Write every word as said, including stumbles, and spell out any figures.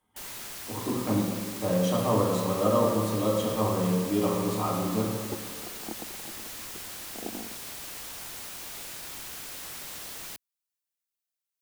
أختك كانت شافها وهي صغيرة وفي نفس الوقت شافها وهي كبيرة خلاص عجوزة.